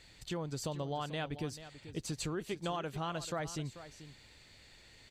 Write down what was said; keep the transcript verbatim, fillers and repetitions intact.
joins us on the line now because it's a terrific night of harness racing